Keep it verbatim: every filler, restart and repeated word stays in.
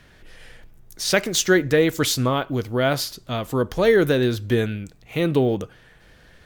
Second straight day for Sanat with rest. Uh, for a player that has been handled